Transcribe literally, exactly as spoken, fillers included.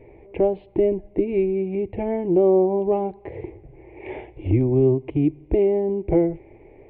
Trust in the eternal rock. You will keep in perfect